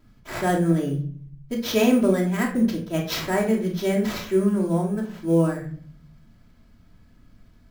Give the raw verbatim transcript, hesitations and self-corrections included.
Suddenly, the Chamberlain happened to catch sight of the gems strewn along the floor.